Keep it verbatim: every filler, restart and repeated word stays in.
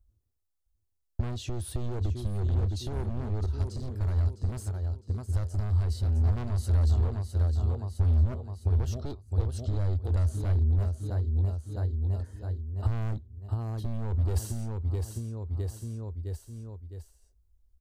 毎週水曜日、金曜日、日曜日の夜はちじからやってます。雑談配信生マスラジオ、今夜もよろしくお付き合いください。皆さん、皆さん、皆さん、はい、金曜日です。金曜日です。金曜日です。金曜日です。金曜日です。